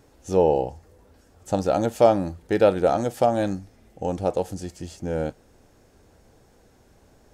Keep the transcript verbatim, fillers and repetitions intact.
So, jetzt haben sie angefangen. Beta hat wieder angefangen und hat offensichtlich eine